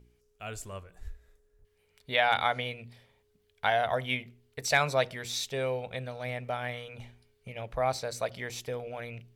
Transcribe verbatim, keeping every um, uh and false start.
I just love it. Yeah, I mean, I, are you? It sounds like you're still in the land buying, you know, process. Like you're still wanting